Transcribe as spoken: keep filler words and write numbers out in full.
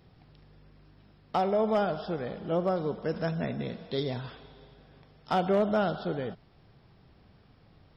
အလောဘဆိုတဲ့လောဘကိုပယ်တတ်နိုင်တဲ့တရားအဒေါသဆိုတဲ့